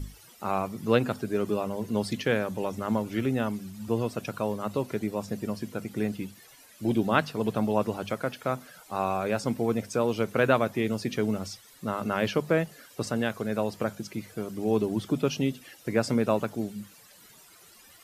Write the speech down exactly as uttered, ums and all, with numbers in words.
A Lenka vtedy robila nosiče a bola známa v Žiline a dlho sa čakalo na to, kedy vlastne tí nosiče tí klienti budú mať, lebo tam bola dlhá čakačka a ja som pôvodne chcel, že predávať tie nosiče u nás na, na e-shope. To sa nejako nedalo z praktických dôvodov uskutočniť, tak ja som jej dal takú